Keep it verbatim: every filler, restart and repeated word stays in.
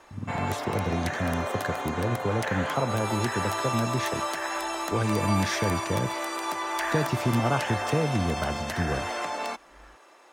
لست أدري إن كنا نفكر في ذلك، ولكن الحرب هذه تذكرنا بشيء، وهي أن الشركات تأتي في مراحل تالية بعد الدول.